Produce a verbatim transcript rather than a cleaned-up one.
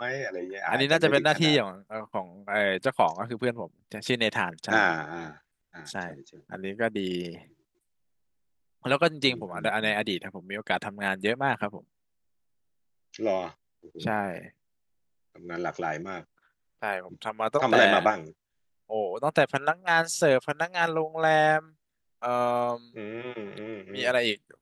ไหมอะไรเงี้ยอันนี้น่าจะเป็นหน้าที่ของของไอ้เจ้าของก็คือเพื่อนผมชื่อเนธานใช่อ่าอ่าใช่อันนี้ก็ดีแล้วก็จริงๆผมในอดีตผมมีโอกาสทำงานเยอะมากครับผมรอใช่ทำงานหลากหลายมากใช่ผมทำมาตั้งแต่ทำอะไรมาบ้างโอ้ตั้งแต่พนักงานเสิร์ฟพนักงานโรงแรมเอ่อมีอะไรอีก